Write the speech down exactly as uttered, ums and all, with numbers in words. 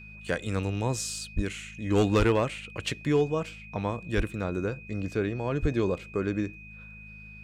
Ya inanılmaz bir yolları var. Açık bir yol var ama yarı finalde de İngiltere'yi mağlup ediyorlar. Böyle bir